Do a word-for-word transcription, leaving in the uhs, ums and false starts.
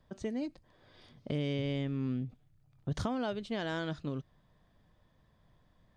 רצינית. והתחלנו להבין שנייה לאן אנחנו